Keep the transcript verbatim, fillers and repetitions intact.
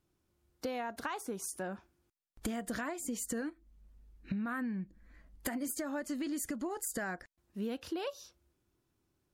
Der dreißigste. Der dreißigste? Mann, dann ist ja heute Willis Geburtstag. Wirklich?